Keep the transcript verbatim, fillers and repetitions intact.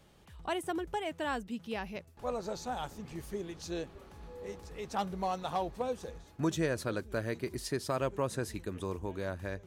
और इस अमल पर एतराज भी किया है। well, as I say, I think you feel it's a, it's, it's undermined the whole process. मुझे ऐसा लगता है कि इससे सारा प्रोसेस ही कमजोर हो गया है।